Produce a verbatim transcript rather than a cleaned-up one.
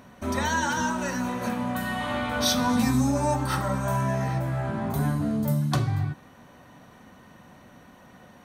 Darling, so you won't cry.